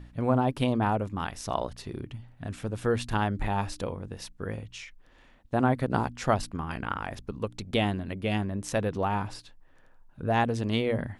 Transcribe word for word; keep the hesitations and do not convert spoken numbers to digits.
And when I came out of my solitude, and for the first time passed over this bridge, then I could not trust mine eyes, but looked again and again, and said at last, "That is an ear,